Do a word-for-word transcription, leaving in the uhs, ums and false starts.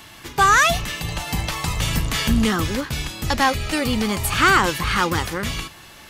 Bye? No. About thirty minutes have, however.